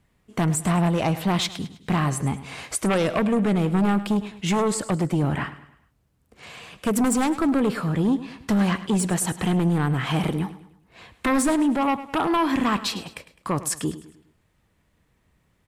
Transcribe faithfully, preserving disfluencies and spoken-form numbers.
Tam stávali aj fľašky, prázdne, z tvojej obľúbenej voňavky Jules od Diora. Keď sme s Jankom boli chorí, tvoja izba sa premenila na herňu. Po zemi bolo plno hračiek, kocky.